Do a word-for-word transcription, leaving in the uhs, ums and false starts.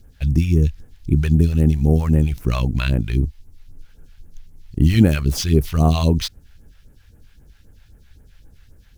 idea you've been doing any more than any frog might do. You never see frogs